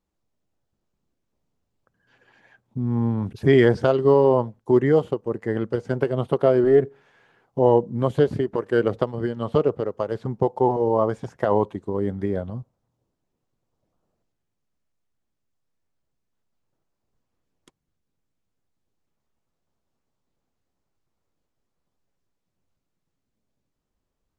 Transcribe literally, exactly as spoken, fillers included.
Mm, sí, es algo curioso porque el presente que nos toca vivir, o no sé si porque lo estamos viendo nosotros, pero parece un poco a veces caótico hoy en día, ¿no?